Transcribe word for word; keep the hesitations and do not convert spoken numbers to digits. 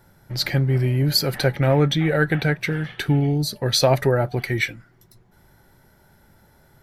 Can be the use of technology, architecture, tools, or software application.